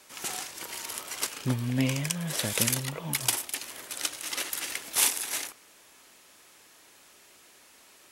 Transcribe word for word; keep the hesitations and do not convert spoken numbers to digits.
Nung mê nó xài tay nung luôn.